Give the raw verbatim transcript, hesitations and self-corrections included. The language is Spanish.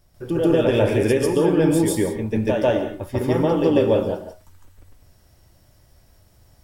Cultura del ajedrez doble museo en detalle, afirmando la igualdad.